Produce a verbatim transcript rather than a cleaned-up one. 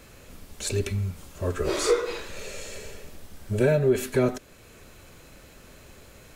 sleeping wardrobes. Then we've got